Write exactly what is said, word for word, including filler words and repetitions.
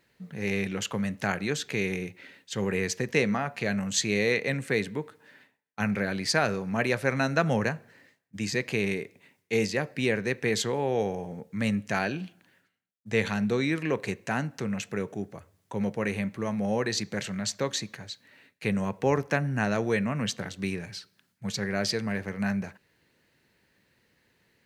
eh, los comentarios que sobre este tema que anuncié en Facebook han realizado. María Fernanda Mora dice que ella pierde peso mental dejando ir lo que tanto nos preocupa, como por ejemplo amores y personas tóxicas que no aportan nada bueno a nuestras vidas. Muchas gracias, María Fernanda.